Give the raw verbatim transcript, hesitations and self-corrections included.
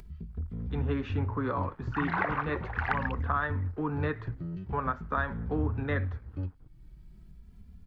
Haitian Creole. You say honnête one more time, honnête one last time, honnête.